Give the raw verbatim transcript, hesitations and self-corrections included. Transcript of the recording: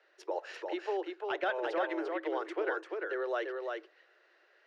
People, people, I got into arguments with people on Twitter. They were like, they were like.